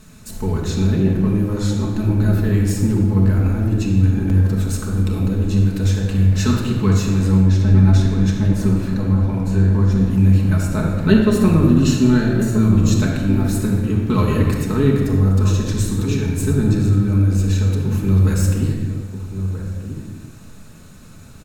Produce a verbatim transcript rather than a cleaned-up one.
społecznej, ponieważ no, demografia jest nieubłagana. Widzimy, jak to wszystko wygląda. Widzimy też, jakie środki płacimy za umieszczanie naszych mieszkańców w domach pomocy społecznej w innych miastach. No i postanowiliśmy zrobić taki na wstępie projekt. Projekt o wartości trzystu tysięcy będzie zrobiony ze środków norweskich.